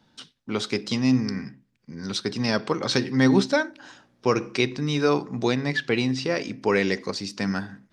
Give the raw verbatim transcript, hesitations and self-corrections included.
los que tienen, los que tiene Apple. O sea, me gustan porque he tenido buena experiencia y por el ecosistema.